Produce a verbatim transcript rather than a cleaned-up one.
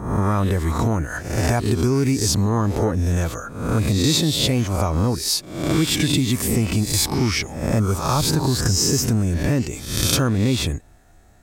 around every corner. Adaptability is more important than ever. When conditions change without notice, quick strategic thinking is crucial. And with obstacles consistently impending, determination